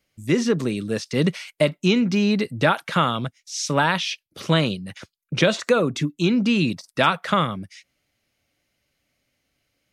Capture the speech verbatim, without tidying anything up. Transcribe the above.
visibly listed at indeed.com slash plain. Just go to indeed.com